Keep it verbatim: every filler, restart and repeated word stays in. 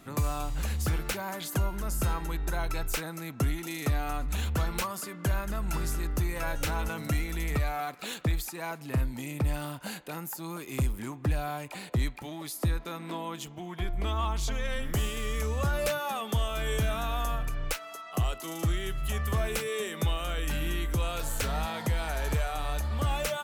Сверкаешь, словно самый драгоценный бриллиант. Поймал себя на мысли, ты одна на миллиард. Ты вся для меня, танцуй и влюбляй. И пусть эта ночь будет нашей. Милая моя, от улыбки твоей мои глаза горят.